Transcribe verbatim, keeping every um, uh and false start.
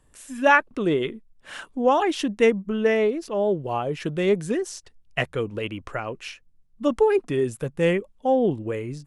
Exactly. Why should they blaze, or why should they exist? Echoed Lady Prouch. The point is that they always